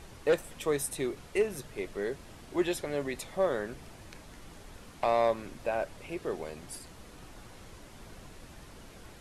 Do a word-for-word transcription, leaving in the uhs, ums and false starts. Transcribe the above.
if choice two is paper, we're just going to return um, that paper wins.